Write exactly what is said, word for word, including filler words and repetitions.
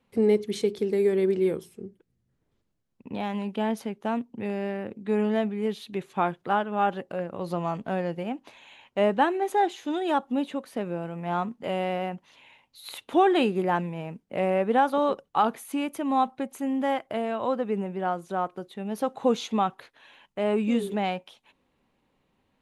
net bir şekilde görebiliyorsun. Yani gerçekten e, görülebilir bir farklar var, e, o zaman öyle diyeyim. E, ben mesela şunu yapmayı çok seviyorum ya. E, sporla ilgilenmeyi. E, biraz o aksiyete muhabbetinde e, o da beni biraz rahatlatıyor. Mesela koşmak, e, Hmm. yüzmek.